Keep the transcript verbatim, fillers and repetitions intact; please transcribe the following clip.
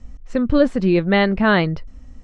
Simplicity of mankind.